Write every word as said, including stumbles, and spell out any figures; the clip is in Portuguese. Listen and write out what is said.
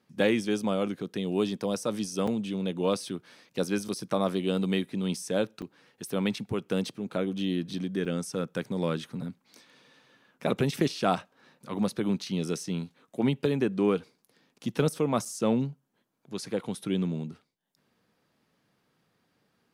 dez vezes maior do que eu tenho hoje. Então, essa visão de um negócio que às vezes você está navegando meio que no incerto, é extremamente importante para um cargo de, de liderança tecnológico, né? Cara, para a gente fechar, algumas perguntinhas assim. Como empreendedor, que transformação você quer construir no mundo?